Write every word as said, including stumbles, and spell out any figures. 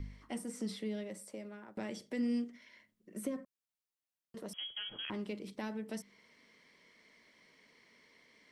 Es ist ein schwieriges Thema, aber ich bin sehr, was angeht. Ich glaube, was